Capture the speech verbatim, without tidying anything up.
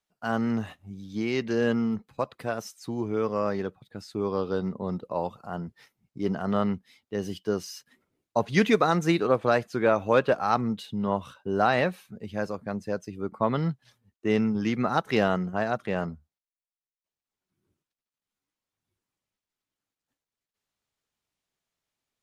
an jeden Podcast-Zuhörer, jede Podcast-Zuhörerin und auch an jeden anderen, der sich das auf YouTube ansieht oder vielleicht sogar heute Abend noch live. Ich heiße auch ganz herzlich willkommen den lieben Adrian. Hi Adrian.